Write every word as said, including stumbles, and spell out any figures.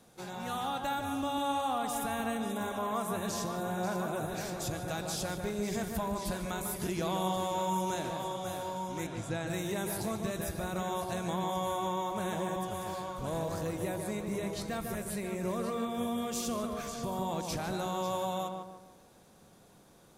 یادم باش سر نماز شب چقدر شبیه فاطمه است قیامت، میگذری از خودت برا امامت. کاخ یزید یک دفعه زیر و رو شد با کلا